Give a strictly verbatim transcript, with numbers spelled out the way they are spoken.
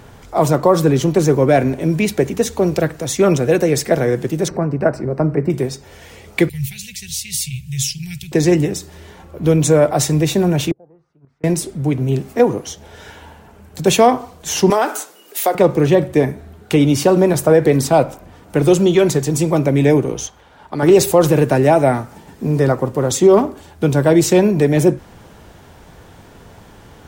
als acords de les juntes de govern hem vist petites contractacions a dreta i esquerra de petites quantitats i no tan petites que quan fas l'exercici de sumar totes elles doncs eh, ascendeixen a una xifra de cinc-cents vuit mil euros. Tot això sumat fa que el projecte que inicialment estava pensat per dos milions set-cents cinquanta mil euros amb aquell esforç de retallada de la corporació doncs acabi sent de més de